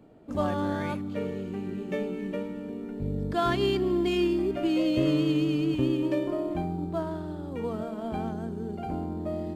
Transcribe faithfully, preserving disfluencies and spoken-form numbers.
Bye, Marie. Kainibig bawal